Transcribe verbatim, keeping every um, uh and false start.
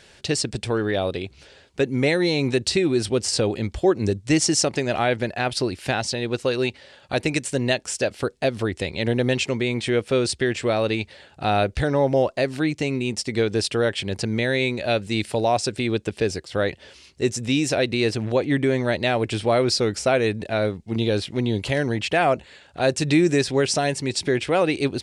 anticipatory reality. But marrying the two is what's so important, that this is something that I've been absolutely fascinated with lately. I think it's the next step for everything. Interdimensional beings, U F Os, spirituality, uh, paranormal, everything needs to go this direction. It's a marrying of the philosophy with the physics, right? It's these ideas and what you're doing right now, which is why I was so excited uh, when you guys, when you and Karen reached out uh, to do this Where Science Meets Spirituality. It was